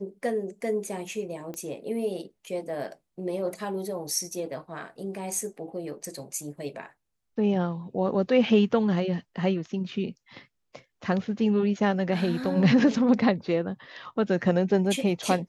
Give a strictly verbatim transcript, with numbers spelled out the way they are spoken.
更更加去了解，因为觉得没有踏入这种世界的话，应该是不会有这种机会吧。对呀，我我对黑洞还有还有兴趣，尝试进入一下那个黑洞 是啊，什么感觉呢？或者可能真的可以去去穿